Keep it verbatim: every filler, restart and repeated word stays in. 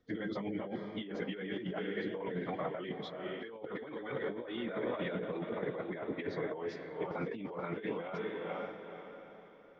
simplemente usamos un jabón y el cepillo de dientes y ya es todo lo que necesitamos para estar limpios. Pero qué bueno, qué bueno que uno ahí da variedad de productos para que puedas cuidar tu piel, sobre todo es bastante importante que puedas